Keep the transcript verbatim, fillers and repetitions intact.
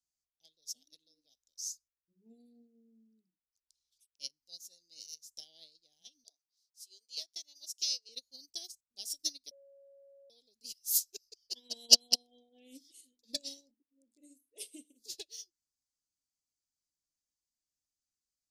a los, a los gatos. Mm. Entonces me estaba ella, ay no, si un día tenemos que vivir juntas, vas a tener que todos los días. Ay, no, ¿cómo crees?